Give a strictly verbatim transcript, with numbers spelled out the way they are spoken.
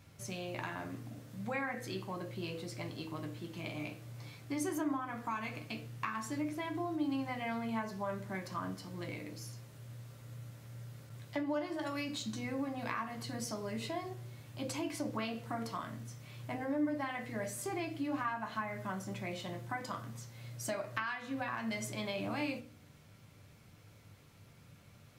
See, um, where it's equal, the pH is going to equal the pKa. This is a monoprotic acid example, meaning that it only has one proton to lose. And what does OH do when you add it to a solution? It takes away protons. And remember that if you're acidic, you have a higher concentration of protons. So as you add this N A O H,